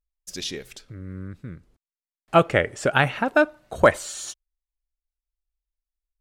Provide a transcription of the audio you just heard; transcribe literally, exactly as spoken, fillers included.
the shift. Mm-hmm. Okay, so I have a question.